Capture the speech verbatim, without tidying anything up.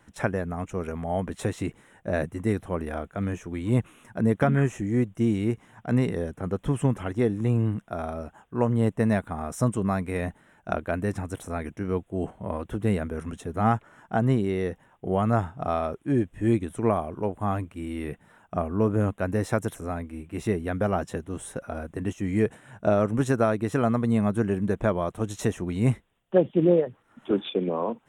차례 낭조를 뭐 비쳐시 디데토리아 까면슈기 아니 까면슈유디 아니 단다 투송 타르게 링 롬예 때네가 선조나게 간대 장들사게 두고 투된 양배rum체다 아니 와나 우 뷰기 줄라 로칸기 로베 간대 샤들사기 게시 양배라체도 덴데슈유 rum체다 게실라나바니 가줄림데 페바 토지체슈기 됐을래 좋지노